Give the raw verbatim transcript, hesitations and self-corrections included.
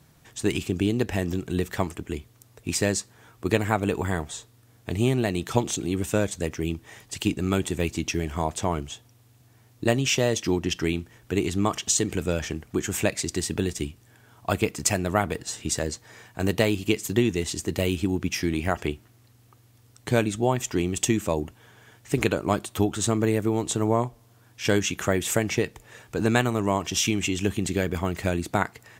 so that he can be independent and live comfortably. He says, "We're going to have a little house," and he and Lenny constantly refer to their dream to keep them motivated during hard times. Lenny shares George's dream, but it is a much simpler version, which reflects his disability. "I get to tend the rabbits," he says, and the day he gets to do this is the day he will be truly happy. Curly's wife's dream is twofold. "Think I don't like to talk to somebody every once in a while?" Shows she craves friendship, but the men on the ranch assume she is looking to go behind Curly's back